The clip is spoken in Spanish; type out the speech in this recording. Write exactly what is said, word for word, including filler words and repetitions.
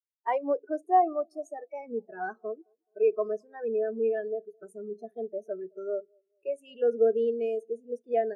Hay mu- justo hay mucho cerca de mi trabajo, porque como es una avenida muy grande, pues pasa mucha gente, sobre todo que si los godines, que si los que llevan